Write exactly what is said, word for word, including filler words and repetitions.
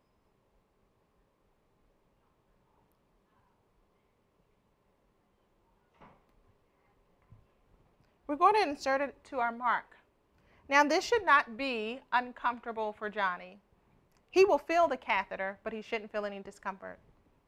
We're going to insert it to our mark. Now, this should not be uncomfortable for Johnny. He will feel the catheter, but he shouldn't feel any discomfort.